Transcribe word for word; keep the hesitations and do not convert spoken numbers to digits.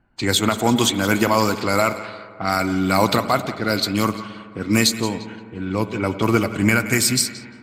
investigación a fondo sin haber llamado a declarar a la otra parte, que era el señor Ernesto, el, el autor de la primera tesis,